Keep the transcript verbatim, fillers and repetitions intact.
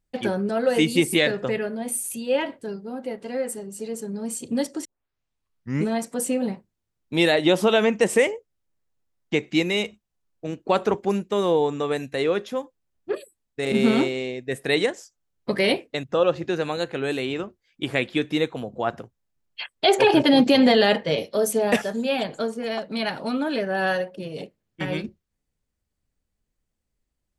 cierto, no lo he Sí, sí, es visto, cierto. pero no es cierto. ¿Cómo te atreves a decir eso? No es, ci- no es posible. Mm, No es posible. Mira, yo solamente sé que tiene un cuatro punto noventa y ocho Ujú. de, de estrellas Ok. en todos los sitios de manga que lo he leído y Haikyuu tiene como cuatro Es que o la tres gente no punto entiende el arte, o sea, también, o sea, mira, uno le da que Ujú. hay